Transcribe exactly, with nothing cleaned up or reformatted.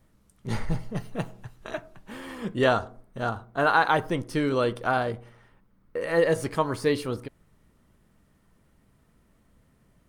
Yeah, yeah, and I, I think too. Like I, as the conversation was